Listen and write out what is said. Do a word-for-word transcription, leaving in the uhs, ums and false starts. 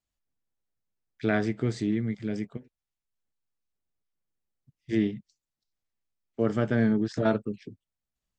Clásico, sí, muy clásico. Sí, porfa, también me gusta harto.